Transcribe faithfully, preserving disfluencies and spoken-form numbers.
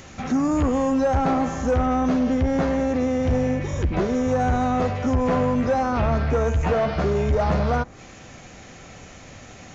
Ku gak sendiri, biar ku gak kesepian lagi.